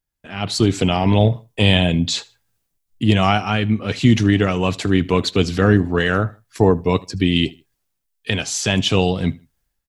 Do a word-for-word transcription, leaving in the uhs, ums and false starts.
absolutely phenomenal. And, you know, I, I'm a huge reader. I love to read books, but it's very rare for a book to be an essential and